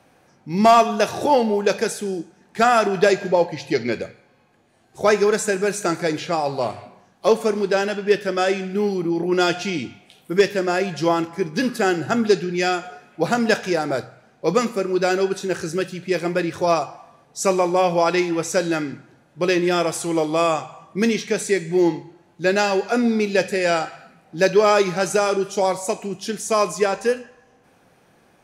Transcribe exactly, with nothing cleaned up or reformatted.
ماڵ لە خۆم و لە کەس و کار و دایک و باوکی شتێک نەدا. خوای گەورە سەربەرزتان کە ئینشاءالله ئەو فەرمودانە ببێتەمایی نور و ڕووناکی، ببێتەمایی جوانکردنتان هەم لە دنیا و هەم لە قیامەت، و بەم فەرمودانە و بچنە خزمەتی پێغەمبەری خوا صلی الله عليه وسلم، بڵێن یا رسول الله منیش کەسێک بووم لەناو ئەم میلەتەیە لە دوای هەزار و چوارسەد و چل ساڵ زیاتر